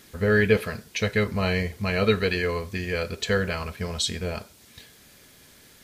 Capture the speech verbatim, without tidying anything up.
very different. Check out my, my other video of the, uh, the teardown if you want to see that.